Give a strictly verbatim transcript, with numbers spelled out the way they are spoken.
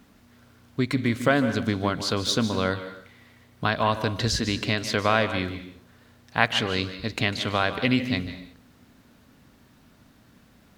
We could be friends if we weren't so similar. My authenticity can't survive you. Actually, it can't survive anything.